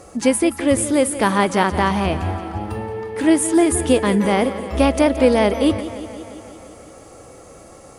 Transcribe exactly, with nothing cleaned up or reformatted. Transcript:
जिसे क्रिसलिस कहा जाता है। क्रिसलिस के अंदर कैटरपिलर एक